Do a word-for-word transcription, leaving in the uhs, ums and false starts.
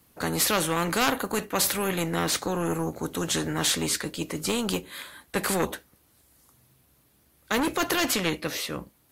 Они сразу ангар какой-то построили на скорую руку, тут же нашлись какие-то деньги. Так вот, они потратили это все.